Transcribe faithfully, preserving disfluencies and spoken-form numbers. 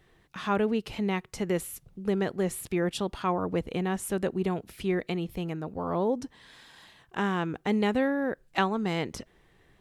How do we connect to this limitless spiritual power within us so that we don't fear anything in the world? Um, another element